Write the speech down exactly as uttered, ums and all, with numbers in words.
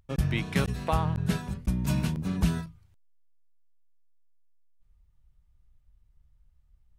Pika-pa.